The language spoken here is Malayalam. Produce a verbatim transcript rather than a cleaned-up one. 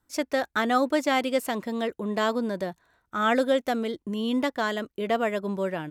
പ്രദേശത്ത് അനൗപചാരിക സംഘങ്ങൾ ഉണ്ടാകുന്നത് ആളുകൾ തമ്മിൽ നീണ്ട കാലം ഇടപഴകുമ്പോഴാണ്.